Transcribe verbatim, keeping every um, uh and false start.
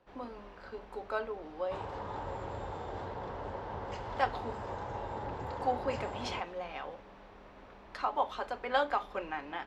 มึงคือกูก็รู้เว้ยแต่กูกูคุยกับพี่แชมป์แล้วเขาบอกเขาจะไปเลิกกับคนนั้นน่ะ